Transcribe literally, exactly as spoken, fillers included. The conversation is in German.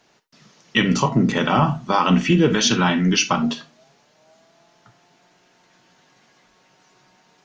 Im Trockenkeller waren viele Wäscheleinen gespannt.